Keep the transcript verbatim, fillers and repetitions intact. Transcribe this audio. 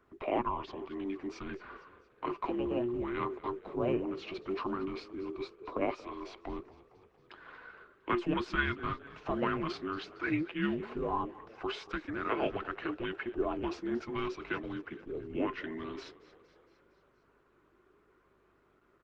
Pardon or something, and you can say, I've come a long way, I've, I've grown, it's just been tremendous, you know, this process, but I just want to say that for my listeners, thank you for, for sticking it out. Like, I can't believe people are listening to this, I can't believe people are watching this.